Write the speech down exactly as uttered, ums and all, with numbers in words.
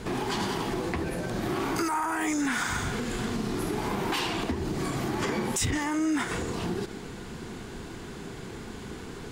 nine, ten,